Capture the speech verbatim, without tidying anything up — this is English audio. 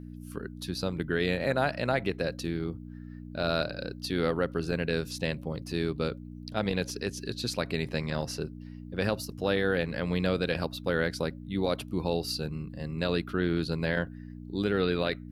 for to some degree, and I and I get that too, uh, to a representative standpoint too. But I mean, it's it's it's just like anything else. It, if it helps the player, and, and we know that it helps player X, like you watch Pujols and and Nelly Cruz, and they're literally like